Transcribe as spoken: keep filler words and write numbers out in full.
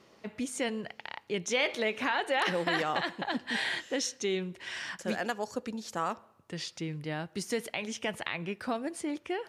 ein bisschen ihr Jetlag hat. Ja. Oh ja. Das stimmt. Seit Wie, einer Woche bin ich da. Das stimmt, ja. Bist du jetzt eigentlich ganz angekommen, Silke?